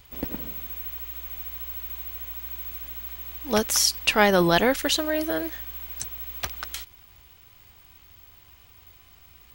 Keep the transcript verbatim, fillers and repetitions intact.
Let's try the letter for some reason.